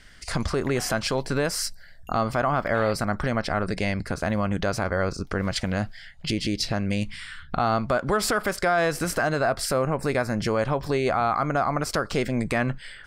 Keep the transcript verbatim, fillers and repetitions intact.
completely essential to this. Um, if I don't have arrows, then I'm pretty much out of the game, because anyone who does have arrows is pretty much going to G G ten me. Um, but we're surface, guys. This is the end of the episode. Hopefully you guys enjoyed. Hopefully uh, I'm going to I'm gonna start caving again